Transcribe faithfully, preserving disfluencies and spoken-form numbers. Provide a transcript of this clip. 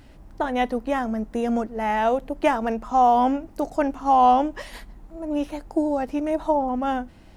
ตอนนี้ทุกอย่างมันเตรียมหมดแล้วทุกอย่างมันพร้อมทุกคนพร้อมมันมีแค่กลัวที่ไม่พร้อมอะ